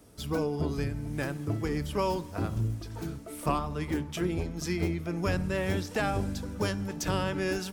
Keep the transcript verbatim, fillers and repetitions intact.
Roll in and the waves roll out. Follow your dreams even when there's doubt. When the time is